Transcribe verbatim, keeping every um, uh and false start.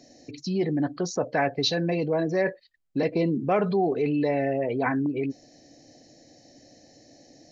كتير من القصه بتاعت هشام ماجد وهنا زاهر، لكن برضو ال يعني ال